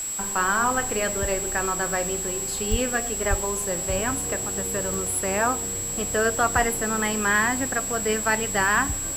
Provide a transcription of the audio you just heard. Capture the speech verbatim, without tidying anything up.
A Paula, criadora aí do canal da Vibe Intuitiva, que gravou os eventos que aconteceram no céu. Então eu tô aparecendo na imagem para poder validar